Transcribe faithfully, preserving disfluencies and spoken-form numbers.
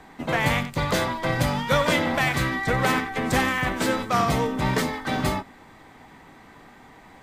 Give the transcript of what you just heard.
Back, going back to rockin' times of old.